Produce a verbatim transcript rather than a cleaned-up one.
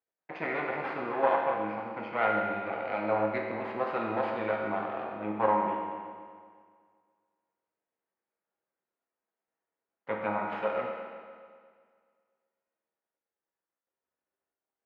الأكشن الأجنبي باحس إن هو أقرب للحقيقة شوية عن ال يعني لو جيت تبُص مثلًا للمصري لأ، ما ما يُقارن بيه. كابتن عبد السقا.